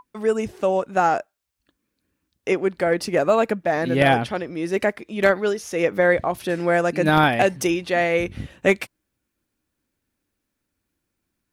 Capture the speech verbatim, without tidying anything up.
really thought that it would go together, like a band and yeah. electronic music. I, you don't really see it very often where like a, no. a D J, like